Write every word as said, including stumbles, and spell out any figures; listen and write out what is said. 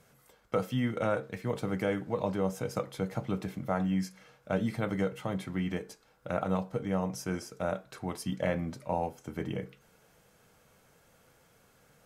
But if you, uh, if you want to have a go, what I'll do, I'll set this up to a couple of different values. Uh, you can have a go at trying to read it, uh, and I'll put the answers uh, towards the end of the video.